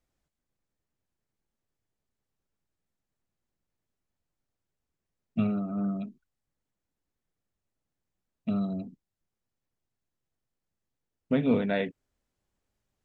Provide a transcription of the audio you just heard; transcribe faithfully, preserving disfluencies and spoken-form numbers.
Ừ, ừ. Mấy người này